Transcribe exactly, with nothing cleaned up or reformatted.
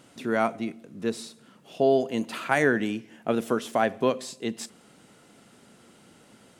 throughout the this whole entirety of the first five books. It's